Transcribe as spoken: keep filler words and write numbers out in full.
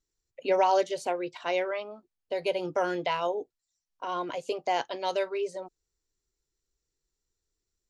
urologists are retiring. They're getting burned out. Um, I think that another reason